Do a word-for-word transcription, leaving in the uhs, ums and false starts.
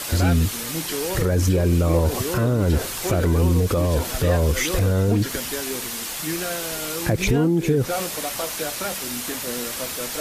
زی رضی الله عنه فرمان نگاه داشتند، اکنون که